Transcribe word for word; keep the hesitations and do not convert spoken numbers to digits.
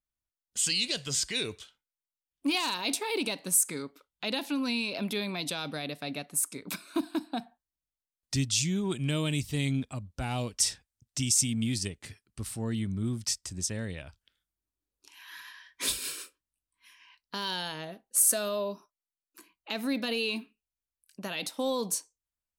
So you get the scoop. Yeah, I try to get the scoop. I definitely am doing my job right if I get the scoop. Did you know anything about D C music before you moved to this area? uh, so everybody that I told